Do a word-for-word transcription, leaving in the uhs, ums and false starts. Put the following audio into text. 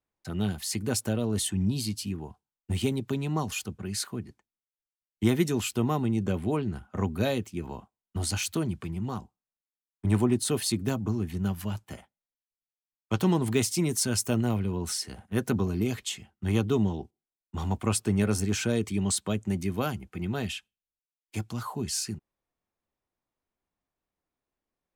Она всегда старалась унизить его, но я не понимал, что происходит. Я видел, что мама недовольна, ругает его, но за что не понимал. У него лицо всегда было виноватое. Потом он в гостинице останавливался. Это было легче, но я думал, мама просто не разрешает ему спать на диване, понимаешь? Я плохой сын.